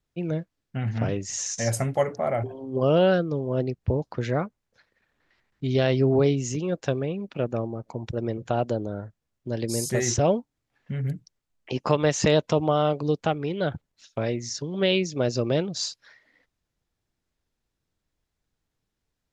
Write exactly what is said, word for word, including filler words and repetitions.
Sim, né? Uhum. Faz Essa não pode parar. um ano, um ano e pouco já. E aí o wheyzinho também, para dar uma complementada na, na Sei. alimentação. Uhum. E comecei a tomar glutamina faz um mês, mais ou menos.